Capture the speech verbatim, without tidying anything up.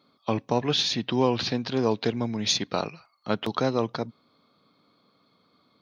El poble se situa al centre del terme municipal, a tocar del cap de Tarragona.